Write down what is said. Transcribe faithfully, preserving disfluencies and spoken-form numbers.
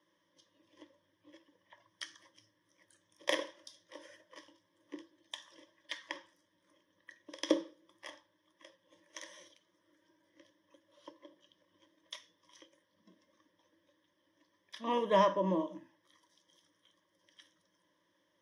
Oh, udah apa mau?